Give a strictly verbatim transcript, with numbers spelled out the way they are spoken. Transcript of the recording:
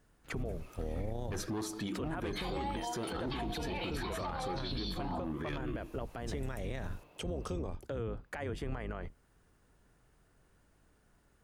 ชั่วโมง Es muss die umweltfreundlichste Ankünftigkeit für Fahrzeuge gefunden werden ประมาณแบบเราไปเชียงใหม่อ่ะชั่วโมงครึ่งเหรอเออใกล้กว่าเชียงใหม่หน่อย